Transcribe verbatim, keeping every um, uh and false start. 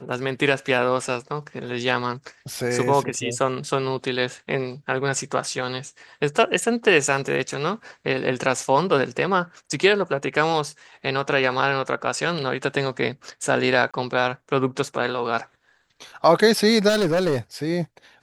las mentiras piadosas, ¿no? Que les llaman. Sí, Supongo sí, que sí, sí. son, son útiles en algunas situaciones. Está, está interesante, de hecho, ¿no? El, el trasfondo del tema. Si quieres lo platicamos en otra llamada, en otra ocasión. Ahorita tengo que salir a comprar productos para el hogar. Ah, ok, sí, dale, dale, sí.